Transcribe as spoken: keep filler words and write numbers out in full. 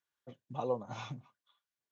ভালো না।